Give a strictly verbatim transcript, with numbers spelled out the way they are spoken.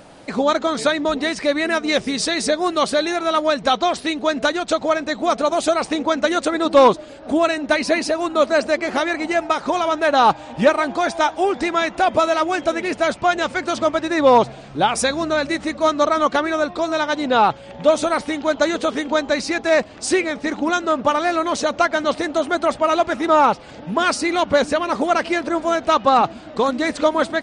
Jugar con Simon Yates, que viene a dieciséis segundos, el líder de la vuelta. Dos cincuenta y ocho cuarenta y cuatro, dos horas cincuenta y ocho minutos cuarenta y seis segundos desde que Javier Guillén bajó la bandera y arrancó esta última etapa de la Vuelta Ciclista a España, efectos competitivos. La segunda del dístico andorrano, camino del Col de la Gallina. Dos horas cincuenta y ocho cincuenta y siete, siguen circulando en paralelo, no se atacan. Doscientos metros para López y más. Mas y López se van a jugar aquí el triunfo de etapa, con Yates como espectador.